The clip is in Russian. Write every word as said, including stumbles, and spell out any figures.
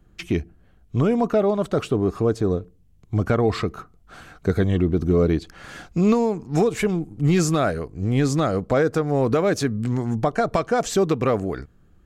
Ну и макаронов так, чтобы хватило. Макарошек, как они любят говорить. Ну, в общем, не знаю, не знаю. Поэтому давайте, пока, пока все добровольно.